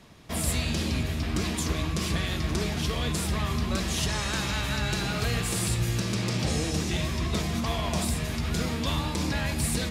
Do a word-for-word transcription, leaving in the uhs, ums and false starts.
See, we drink and rejoice from the chalice, holding the course through long nights.